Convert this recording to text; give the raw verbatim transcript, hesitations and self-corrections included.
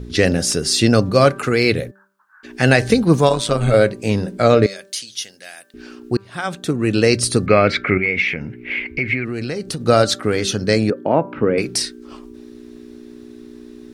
Genesis. You know, God created. And I think we've also heard in earlier teaching that we have to relate to God's creation. If you relate to God's creation, then you operate